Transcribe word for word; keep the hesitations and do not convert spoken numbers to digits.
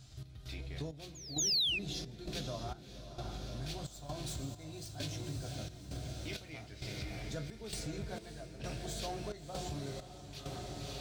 ठीक है। तो अपन पूरी पूरी शूटिंग के दौरान मैं वो सॉन्ग सुन के ही सारी शूटिंग करता था। ये बड़ी इंटरेस्टिंग है। जब भी कोई सीन करने जाता था उस सॉन्ग को एक बार सुनिएगा।